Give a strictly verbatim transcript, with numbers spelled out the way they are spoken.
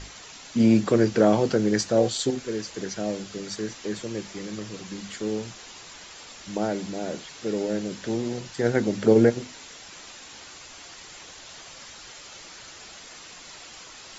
Y con el trabajo también he estado súper estresado, entonces eso me tiene, mejor dicho, mal, mal. Pero bueno, ¿tú tienes algún problema?